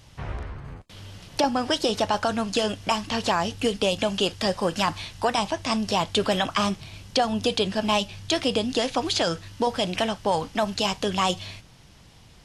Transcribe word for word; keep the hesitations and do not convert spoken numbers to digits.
Chào mừng quý vị và bà con nông dân đang theo dõi chuyên đề nông nghiệp thời hội nhập của Đài Phát thanh và Truyền hình Long An. Trong chương trình hôm nay, trước khi đến với phóng sự mô hình câu lạc bộ nông gia tương lai,